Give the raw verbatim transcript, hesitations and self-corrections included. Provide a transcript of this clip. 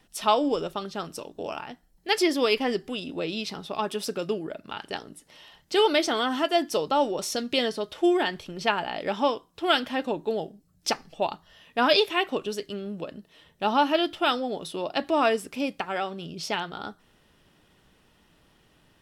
朝我的方向走过来。那其实我一开始不以为意，想说哦就是个路人嘛这样子，结果没想到他在走到我身边的时候突然停下来，然后突然开口跟我讲话，然后一开口就是英文，然后他就突然问我说哎、欸，不好意思可以打扰你一下吗？